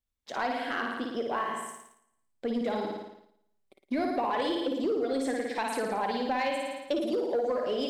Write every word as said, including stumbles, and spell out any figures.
I have to eat less, but you don't. Your body, if you really start to trust your body, you guys, if you overate